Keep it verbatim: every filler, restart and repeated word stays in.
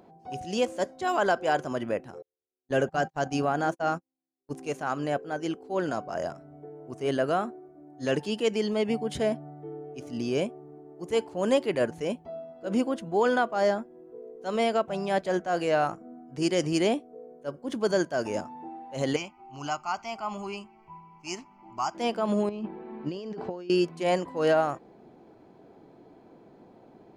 इसलिए सच्चा वाला प्यार समझ बैठा। लड़का था दीवाना सा, उसके सामने अपना दिल खोल ना पाया। उसे लगा लड़की के दिल में भी कुछ है, इसलिए उसे खोने के डर से कभी कुछ बोल ना पाया। समय का पहिया चलता गया, धीरे धीरे सब कुछ बदलता गया। पहले मुलाकातें कम हुई, फिर बातें कम हुई, नींद खोई, चैन खोया।